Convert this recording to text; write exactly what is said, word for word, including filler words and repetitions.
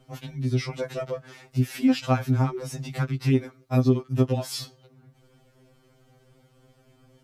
auf hinten diese Schulterklappe. Die vier Streifen haben, das sind die Kapitäne, also The Boss.